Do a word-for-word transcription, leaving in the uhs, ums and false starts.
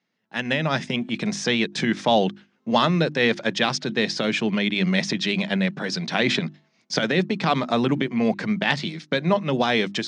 And then I think you can see it twofold. One, that they've adjusted their social media messaging and their presentation. So they've become a little bit more combative, but not in the way of just